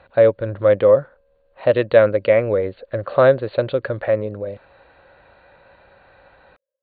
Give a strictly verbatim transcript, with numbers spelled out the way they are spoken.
I opened my door, headed down the gangways, and climbed the central companionway.